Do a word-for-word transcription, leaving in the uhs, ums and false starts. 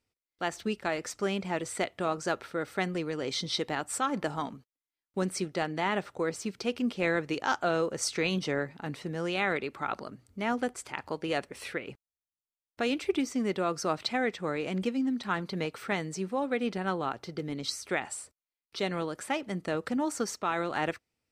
Last week I explained how to set dogs up for a friendly relationship outside the home. Once you've done that, of course, you've taken care of the uh-oh, a stranger, unfamiliarity problem. Now let's tackle the other three. By introducing the dogs off territory and giving them time to make friends, you've already done a lot to diminish stress. General excitement, though, can also spiral out of